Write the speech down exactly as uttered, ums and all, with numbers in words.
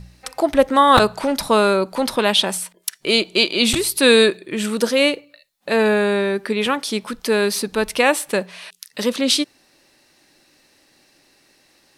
complètement euh, contre euh, contre la chasse. Et, et, et juste, euh, je voudrais euh, que les gens qui écoutent euh, ce podcast réfléchissent.